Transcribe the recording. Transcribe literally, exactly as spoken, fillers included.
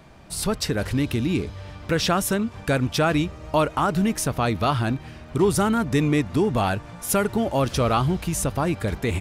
स्वच्छ रखने के लिए प्रशासन, कर्मचारी और आधुनिक सफाई वाहन रोजाना दिन में दो बार सड़कों और चौराहों की सफाई करते हैं।